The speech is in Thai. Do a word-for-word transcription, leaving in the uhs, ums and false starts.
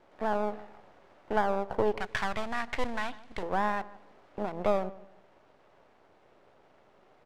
เราเราคุยกับเขาได้มากขึ้นไหมหรือว่าเหมือนเดิม